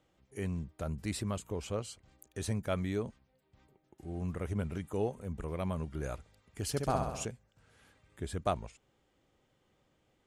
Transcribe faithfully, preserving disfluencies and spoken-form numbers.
en tantísimas cosas, es en cambio un régimen rico en programa nuclear. Que sepamos, ¿eh? Que sepamos.